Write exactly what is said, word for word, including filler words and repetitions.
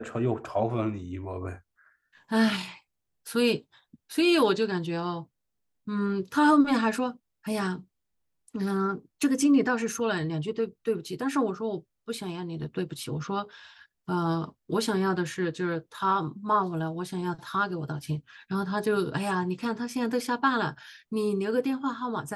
嘲又嘲讽你一波呗。唉，所以所以我就感觉哦，嗯，他后面还说，哎呀，嗯，这个经理倒是说了两句对对不起，但是我说我不想要你的对不起，我说，呃，我想要的是就是他骂我了，我想要他给我道歉，然后他就，哎呀，你看他现在都下班了，你留个电话号码在